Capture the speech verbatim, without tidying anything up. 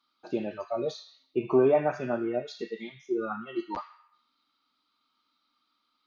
Las locales incluían nacionalidades que tenían ciudadanía lituana.